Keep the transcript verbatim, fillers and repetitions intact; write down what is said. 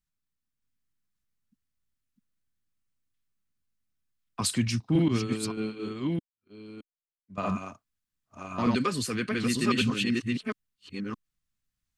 Parce que du coup, euh, euh, bah, euh, de base, on savait pas qu'il était méchant. Il était méchant.